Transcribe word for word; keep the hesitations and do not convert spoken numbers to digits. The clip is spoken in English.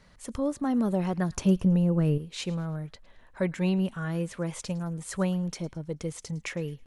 "Suppose my mother had not taken me away," she murmured, her dreamy eyes resting on the swaying tip of a distant tree.